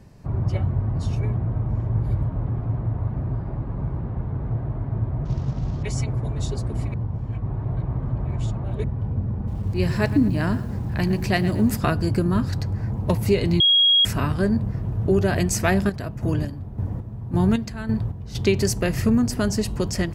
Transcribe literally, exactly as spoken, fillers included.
Tja, ist schön. Bisschen komisches Gefühl. Wir hatten ja eine kleine Umfrage gemacht, ob wir in den fahren oder ein Zweirad abholen. Momentan steht es bei fünfundzwanzig Prozent